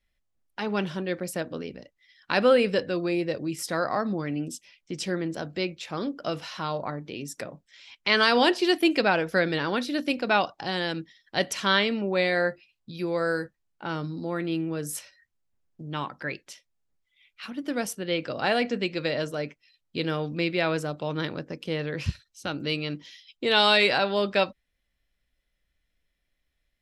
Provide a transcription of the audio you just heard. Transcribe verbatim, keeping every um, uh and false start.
I one hundred percent believe it. I believe that the way that we start our mornings determines a big chunk of how our days go. And I want you to think about it for a minute. I want you to think about um, a time where your um, morning was not great. How did the rest of the day go? I like to think of it as like, you know, maybe I was up all night with a kid or something. And, you know, I, I woke up